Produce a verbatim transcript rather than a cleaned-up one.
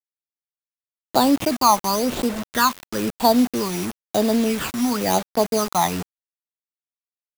Faint o bobl sy'n dathlu pen-blwydd yn y mis mwyaf poblogaidd?